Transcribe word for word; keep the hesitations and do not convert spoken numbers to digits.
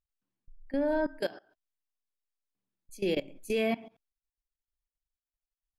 哥哥姐姐